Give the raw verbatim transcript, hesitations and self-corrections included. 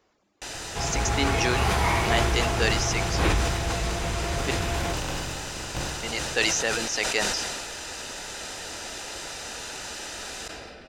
sixteenth of June nineteen thirty-six. Minute thirty-seven seconds.